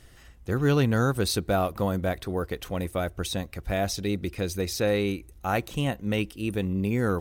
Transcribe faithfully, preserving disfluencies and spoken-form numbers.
they're really nervous about going back to work at twenty-five percent capacity because they say, I can't make even near